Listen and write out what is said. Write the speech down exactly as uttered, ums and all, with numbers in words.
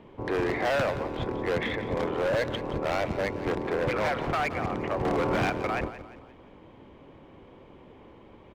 The Harriman suggestion was excellent. I think that... Uh, we don't have Saigon trouble with that, but I...